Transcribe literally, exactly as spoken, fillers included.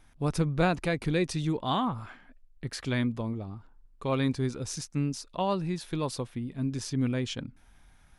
"What a bad calculator you are!" exclaimed Danglars, calling to his assistance all his philosophy and dissimulation.